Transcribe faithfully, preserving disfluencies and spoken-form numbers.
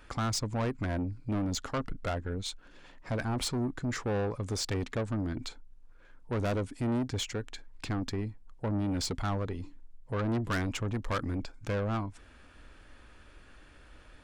class of white men, known as carpetbaggers, had absolute control of the state government, or that of any district, county, or municipality, or any branch or department thereof.